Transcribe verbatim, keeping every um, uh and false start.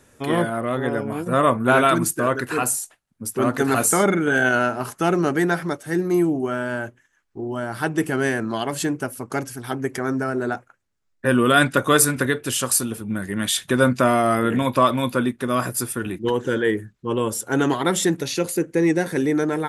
يا راجل يا آه. محترم، لا انا لا، كنت انا مستواك كنت اتحسن. مستواك كنت اتحسن. محتار، آه، اختار ما بين احمد حلمي و وحد كمان. ما اعرفش انت فكرت في الحد كمان ده ولا لا؟ حلو، لا انت كويس، انت جبت الشخص اللي في دماغي، ماشي كده انت. نقطة نقطة ليك كده، واحد صفر ليك. نقطة ليا خلاص. انا ما اعرفش انت الشخص التاني ده، خليني انا